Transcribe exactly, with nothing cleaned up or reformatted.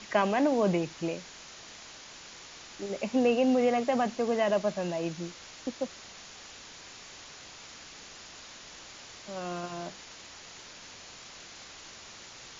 जिसका मन वो देख ले। ले, लेकिन मुझे लगता है बच्चों को ज्यादा पसंद आई थी। हाँ।